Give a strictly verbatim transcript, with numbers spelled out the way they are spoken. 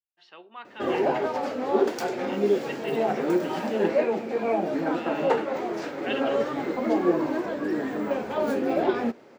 نفسه وما كان يعني